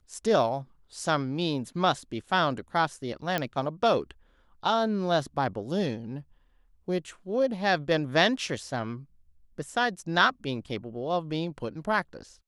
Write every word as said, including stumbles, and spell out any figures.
Still, some means must be found to cross the Atlantic on a boat, unless by balloon, which would have been venturesome, besides not being capable of being put in practice.